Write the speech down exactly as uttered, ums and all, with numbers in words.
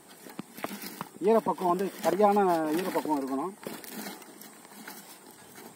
ஈரப்பக்கம் வந்து சரியான ஈரப்பக்கம் இருக்கணும்.